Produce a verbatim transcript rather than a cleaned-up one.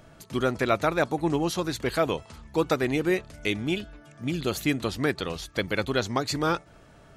Durante la tarde a poco nuboso despejado, cota de nieve en mil a mil doscientos metros, temperaturas máximas